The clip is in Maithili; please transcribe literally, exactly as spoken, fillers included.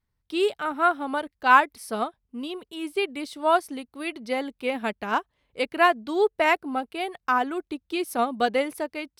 की अहाँ हमर कार्टसँ निमइजी डिशवॉश लिक्विड जेल केँ हटा एकरा दू पैक मक्केन आलू टिक्की सँ बदलि सकैत छी ?